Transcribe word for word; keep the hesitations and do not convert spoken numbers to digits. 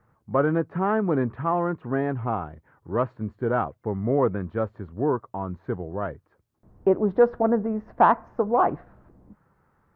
But in a time when intolerance ran high, Rustin stood out for more than just his work on civil rights. It was just one of these facts of life.